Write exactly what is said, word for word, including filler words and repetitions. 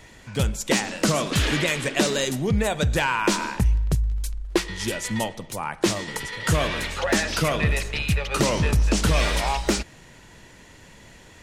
Gun scatters, colors. The gangs of L A will never die. Just multiply colors, colors, colors, colors, colors.